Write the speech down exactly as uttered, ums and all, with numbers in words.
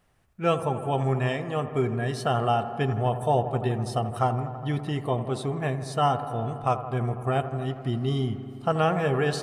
เรื่องของความรุนแรงย้อนปืนในสหรัฐเป็นหัวข้อประเด็นสำคัญอยู่ที่กองประชุมแห่งชาติของพรรคเดโมแครตในปีนี้ท่านนางแฮร์ริส